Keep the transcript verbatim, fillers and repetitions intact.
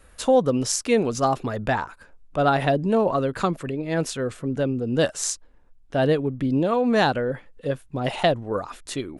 told them the skin was off my back, but I had no other comforting answer from them than this, that it would be no matter if my head were off too.